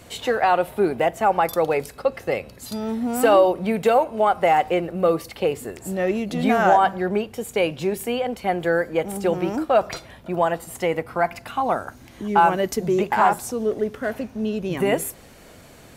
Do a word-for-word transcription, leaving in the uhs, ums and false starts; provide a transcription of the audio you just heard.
moisture out of food. That's how microwaves cook things. Mm-hmm. So you don't want that in most cases. No, you do you not. You want your meat to stay juicy and tender, yet mm-hmm. still be cooked. You want it to stay the correct color. You um, want it to be absolutely perfect medium. This